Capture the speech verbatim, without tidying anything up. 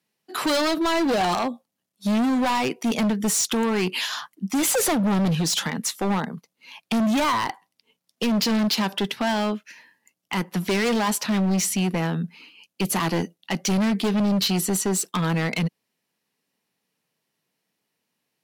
quill of my will, you write the end of the story. This is a woman who's transformed. And yet, in John chapter twelve, at the very last time we see them, it's at a, a dinner given in Jesus' honor, and